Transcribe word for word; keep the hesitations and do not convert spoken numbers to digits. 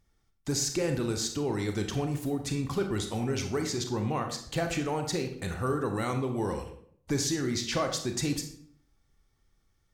The scandalous story of the twenty fourteen Clippers owner's racist remarks captured on tape and heard around the world. The series charts the tape's